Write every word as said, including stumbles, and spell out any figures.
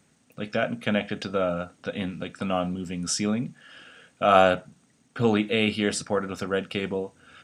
like that and connect it to the the in like the non-moving ceiling. Uh, pulley A here supported with a red cable.